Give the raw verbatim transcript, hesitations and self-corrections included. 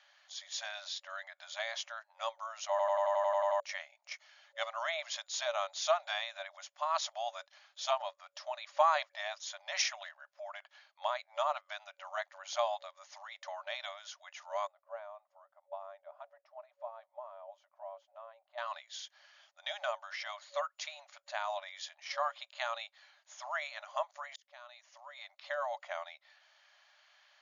She says during a disaster, numbers are change. Governor Reeves had said on Sunday that it was possible that some of the twenty-five deaths initially reported might not have been the direct result of the three tornadoes which were on the ground for a combined one hundred twenty-five miles across nine counties. The new numbers show thirteen fatalities in Sharkey County, three in Humphreys County, three in Carroll County.